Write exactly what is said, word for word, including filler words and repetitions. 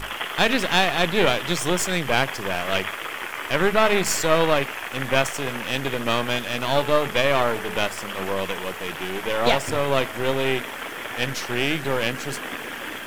I just, I, I do. I, just listening back to that, like, everybody's so, like, invested in, into the moment, and although they are the best in the world at what they do, they're yeah. also, like, really intrigued or interest,